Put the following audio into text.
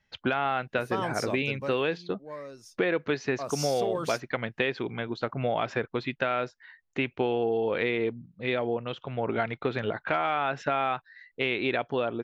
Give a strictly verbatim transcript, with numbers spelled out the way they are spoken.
plantas, el jardín, todo esto, pero pues es como básicamente eso, me gusta como hacer cositas tipo eh, eh, abonos como orgánicos en la casa, eh, ir a podarle